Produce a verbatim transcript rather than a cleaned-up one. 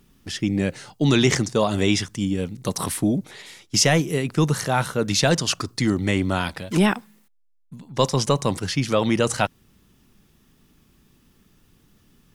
misschien uh, onderliggend wel aanwezig, die, uh, dat gevoel. Je zei, uh, ik wilde graag uh, die Zuidas-cultuur meemaken. Ja. Wat was dat dan precies? Waarom je dat graag...